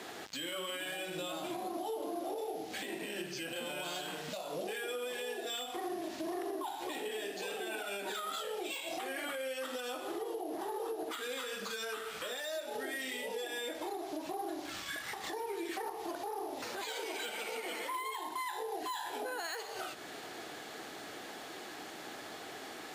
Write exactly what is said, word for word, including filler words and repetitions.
Doing the pigeon. Doing the pigeon. Doing the pigeon every day.